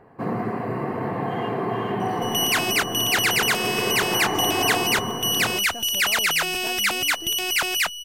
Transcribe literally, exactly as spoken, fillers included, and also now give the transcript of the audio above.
Está cerrado mentalmente